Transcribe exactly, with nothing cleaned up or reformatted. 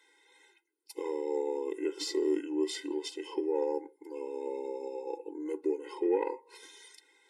jak se U S C vlastně chová nebo nechová.